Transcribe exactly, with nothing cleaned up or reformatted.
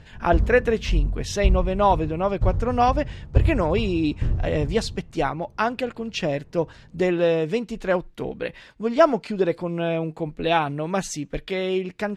al tre tre cinque sei nove nove due nove quattro nove, perché noi eh, vi aspettiamo anche al concerto del ventitré ottobre. Vogliamo chiudere con eh, un compleanno? Ma sì, perché il cantante